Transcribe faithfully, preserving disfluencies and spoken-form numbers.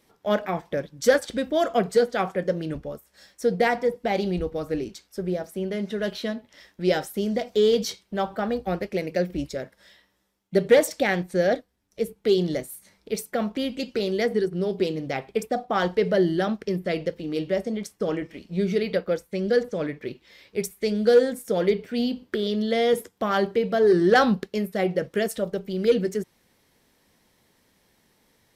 or after, just before or just after the menopause. So that is perimenopausal age. So we have seen the introduction, we have seen the age. Now coming on the clinical feature. The breast cancer is painless. It's completely painless. There is no pain in that. It's a palpable lump inside the female breast and it's solitary. Usually it occurs single solitary. It's single solitary, painless, palpable lump inside the breast of the female, which is